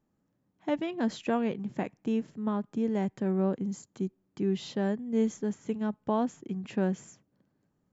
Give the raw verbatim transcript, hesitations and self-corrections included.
having a strong and effective multilateral institution is the Singapore's interest